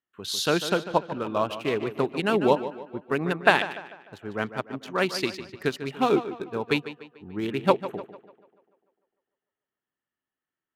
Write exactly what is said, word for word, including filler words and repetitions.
was so, so popular last year, we thought, you know what, we'd bring them back as we ramp up into race season because we hope that they'll be really helpful.